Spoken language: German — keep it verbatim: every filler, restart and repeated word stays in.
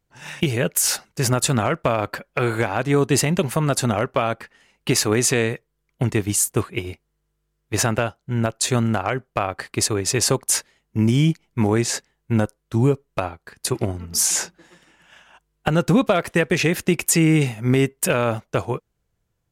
Ihr hört das Nationalpark Radio, die Sendung vom Nationalpark Gesäuse, und ihr wisst doch eh, wir sind der Nationalpark Gesäuse. Sagt's niemals Naturpark zu uns. Ein Naturpark, der beschäftigt sich mit äh, der Ho-